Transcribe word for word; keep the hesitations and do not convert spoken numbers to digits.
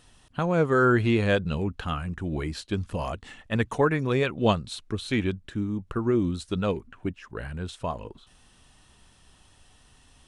However, he had no time to waste in thought, and accordingly at once proceeded to peruse the note, which ran as follows.